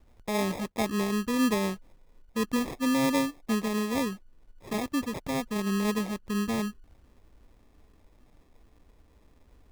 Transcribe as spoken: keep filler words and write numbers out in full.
uh, had that man been there, witnessed the murder, and gone away, certain to spot where the murder had been done.